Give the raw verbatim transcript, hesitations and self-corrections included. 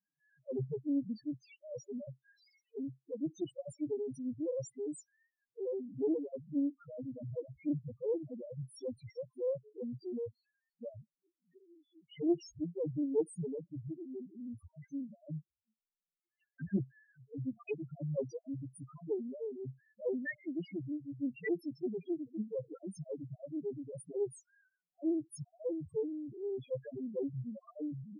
Und ich dachte, das wird Spaß gemacht. Und da wird es Spaß gemacht, wenn sie so ausgeht. Und wenn man auch die quasi das Aktiv bekommen, also auch sehr zu schwach wird und so, ja, schön spielt auch die letzte Leute, die in den Forschung waren. Und die beiden kamen also eigentlich zu kommen, weil ich möchte nicht mit diesen Chances für bestimmte Dinge auf die Anzeigen haben, dass ich das jetzt alle Zahlen von, ich habe gar nicht denken,